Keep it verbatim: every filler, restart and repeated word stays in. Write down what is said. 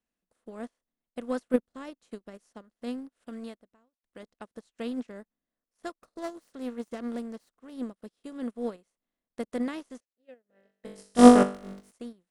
Fourth, it was replied to by something from near the bowsprit of the stranger, so closely resembling the scream of a human voice that the nicest ear might bestow and receive.